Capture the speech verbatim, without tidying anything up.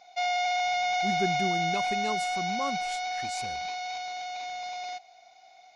We've been doing nothing else for months, she said.